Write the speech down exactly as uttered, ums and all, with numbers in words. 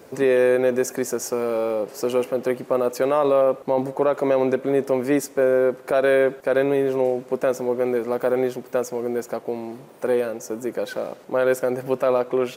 E nedescrisă să, să joci pentru echipa națională. M-am bucurat că mi-am îndeplinit un vis pe care, care nu, nici nu puteam să mă gândesc, la care nici nu puteam să mă gândesc acum trei ani, să zic așa. Mai ales că am debutat la Cluj